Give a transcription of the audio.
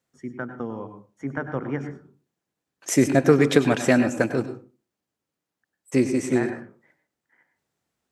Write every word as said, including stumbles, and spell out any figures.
sin tanto, sin tanto riesgo. Sí, tantos bichos marcianos, tantos... Sí, sí, sí. Claro.